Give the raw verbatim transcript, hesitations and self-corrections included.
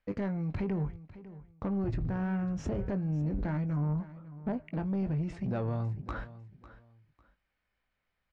sẽ càng thay đổi. Con người chúng ta sẽ cần những cái nó đấy, đam mê và hy sinh. Dạ vâng.